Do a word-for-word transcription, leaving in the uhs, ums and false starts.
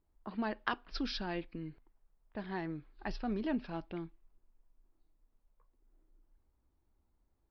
auch mal abzuschalten daheim als Familienvater.